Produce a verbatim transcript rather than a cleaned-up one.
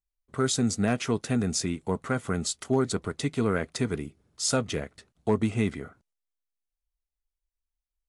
A person's natural tendency or preference towards a particular activity, subject, or behavior.